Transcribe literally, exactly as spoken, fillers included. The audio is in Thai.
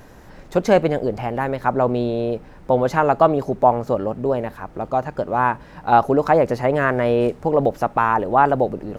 ชดเชยเป็นอย่างอื่นแทนได้ไหมครับเรามีโปรโมชั่นแล้วก็มีคูปองส่วนลดด้วยนะครับแล้วก็ถ้าเกิดว่าคุณลูกค้าอยากจะใช้งานในพวกระบบสปาหรือว่าระบบอื่น